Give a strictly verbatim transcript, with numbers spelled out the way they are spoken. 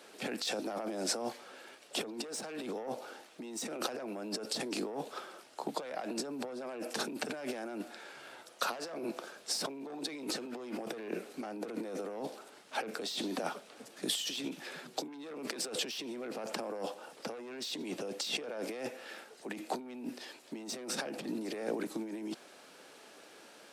펼쳐나가면서 경제 살리고 민생을 가장 먼저 챙기고 국가의 안전 보장을 튼튼하게 하는 가장 성공적인 정부의 모델을 만들어내도록 할 것입니다. 주신 국민 여러분께서 주신 힘을 바탕으로 더 열심히 더 치열하게 우리 국민 민생 살피는 일에 우리 국민의힘이